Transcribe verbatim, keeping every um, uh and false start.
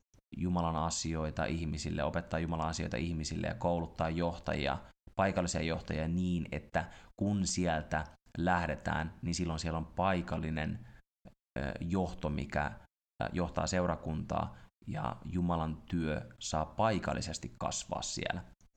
Jumalan asioita ihmisille, opettaa Jumalan asioita ihmisille ja kouluttaa johtajia, paikallisia johtajia niin, että kun sieltä lähdetään, niin silloin siellä on paikallinen johto, mikä johtaa seurakuntaa, ja Jumalan työ saa paikallisesti kasvaa siellä.